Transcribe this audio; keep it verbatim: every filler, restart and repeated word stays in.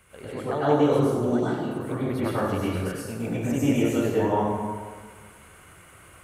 is what L D L is doing for increased heart disease risk. You can see the associated long